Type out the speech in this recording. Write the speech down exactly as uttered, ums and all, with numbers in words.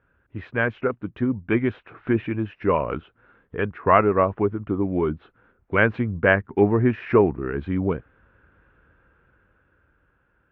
He snatched up the two biggest fish in his jaws and trotted off with them to the woods, glancing back over his shoulder as he went.